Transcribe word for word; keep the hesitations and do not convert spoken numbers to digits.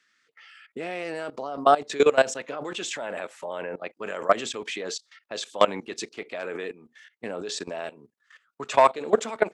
Yeah, yeah, yeah, blah, mine too. And I was like, "Oh, we're just trying to have fun and like whatever. I just hope she has has fun and gets a kick out of it and you know this and that." And we're talking, we're talking